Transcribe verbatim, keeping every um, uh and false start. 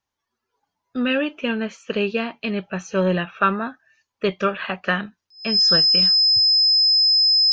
Mary tiene una estrella en el Paseo de la Fama de Trollhättan en Suecia.